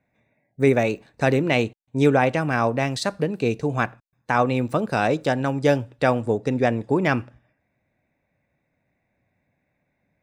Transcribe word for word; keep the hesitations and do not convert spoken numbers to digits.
Vì vậy, thời điểm này, nhiều loại rau màu đang sắp đến kỳ thu hoạch, tạo niềm phấn khởi cho nông dân trong vụ kinh doanh cuối năm.